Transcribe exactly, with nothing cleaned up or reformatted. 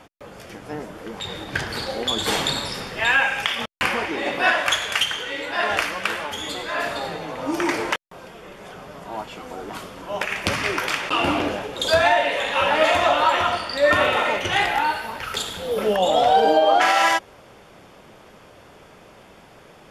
真是没用，没放心。快点！我去，我的哇！